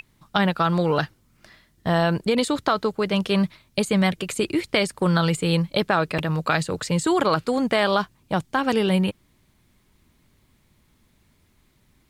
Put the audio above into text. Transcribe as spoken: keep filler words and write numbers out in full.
ainakaan mulle. Jenni suhtautuu kuitenkin esimerkiksi yhteiskunnallisiin epäoikeudenmukaisuuksiin suurella tunteella ja ottaa välillä niin